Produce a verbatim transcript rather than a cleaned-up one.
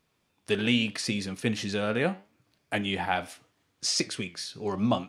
the league season finishes earlier and you have six weeks or a month